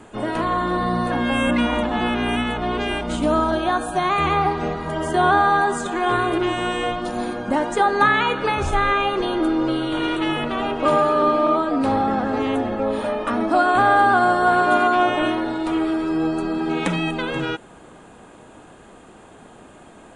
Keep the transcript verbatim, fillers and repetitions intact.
Show yourself so strong that your light may shine in me. Oh Lord, I'm hoping you.